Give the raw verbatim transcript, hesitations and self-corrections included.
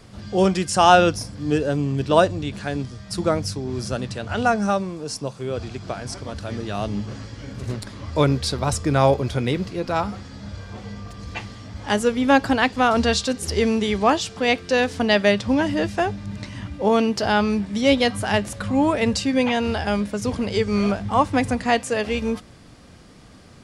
Und die Zahl mit, ähm, mit Leuten, die keinen Zugang zu sanitären Anlagen haben, ist noch höher. Die liegt bei eins Komma drei Milliarden. Mhm. Und was genau unternehmt ihr da? Also Viva Con Agua unterstützt eben die WASH-Projekte von der Welthungerhilfe. Und ähm, wir jetzt als Crew in Tübingen ähm, versuchen eben Aufmerksamkeit zu erregen